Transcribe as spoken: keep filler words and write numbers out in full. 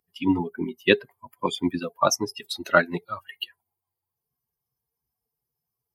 Консультативного комитета по вопросам безопасности в Центральной Африке.